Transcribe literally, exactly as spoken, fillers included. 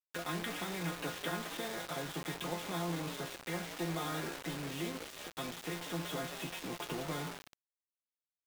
Wir angefangen hat das Ganze, also getroffen haben wir uns das erste Mal in Linz am sechsundzwanzigsten Oktober